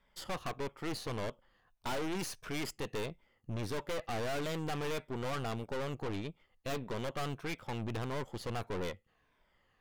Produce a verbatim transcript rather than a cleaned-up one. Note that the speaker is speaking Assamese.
সাতত্ৰিশ চনত আইৰিছ ফ্ৰী ষ্টেটে নিজকে আয়াৰলেণ্ড নামেৰে পুনৰ নামকৰণ কৰি এক গণতান্ত্ৰিক সংবিধানৰ সূচনা কৰে।